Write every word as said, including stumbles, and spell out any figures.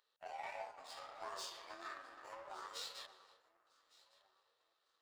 Arms rest within the breast.